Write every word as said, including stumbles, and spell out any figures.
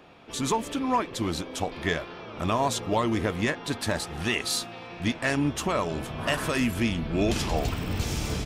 Investors often write to us at Top Gear and ask why we have yet to test this, the M twelve F A V Warthog.